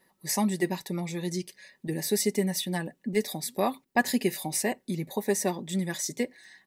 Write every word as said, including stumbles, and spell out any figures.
Au sein du département juridique de la Société nationale des transports, Patrick est français, il est professeur d'université